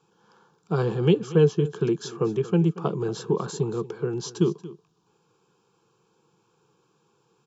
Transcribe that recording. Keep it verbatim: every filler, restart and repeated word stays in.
I have made friends with colleagues from different departments who are single parents too.